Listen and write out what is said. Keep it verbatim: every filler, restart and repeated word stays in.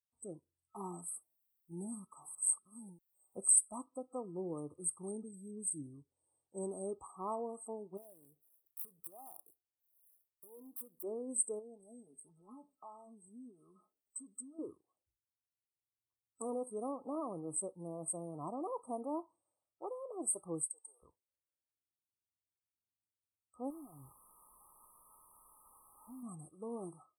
of miracles. Expect that the Lord is going to use you in a powerful way today. In today's day and age, what are you to do? And if you don't know and you're sitting there saying, I don't know, Kendra, what am I supposed to do? Pray. Pray on it. Lord,